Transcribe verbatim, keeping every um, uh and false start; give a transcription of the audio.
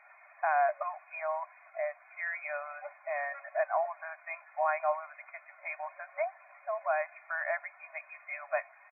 uh, oatmeal and Cheerios and, and all of those things flying all over the kitchen table. So thank you so much for everything that you do. But